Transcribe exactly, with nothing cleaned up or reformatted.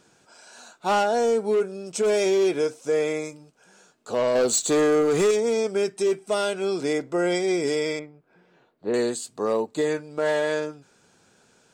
I wouldn't trade a thing, 'cause to him it did finally bring this broken man